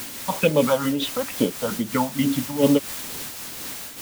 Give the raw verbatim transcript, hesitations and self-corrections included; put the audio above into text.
Some of them are very restrictive that we don't need to do on the